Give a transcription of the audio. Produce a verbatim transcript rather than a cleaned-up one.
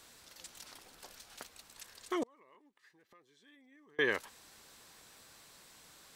Oh, hello. I fancy seeing you here.